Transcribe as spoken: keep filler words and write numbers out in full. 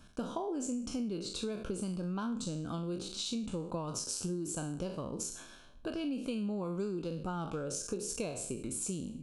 The hall is intended to represent a mountain on which the Shinto gods slew some devils, but anything more rude and barbarous could scarcely be seen.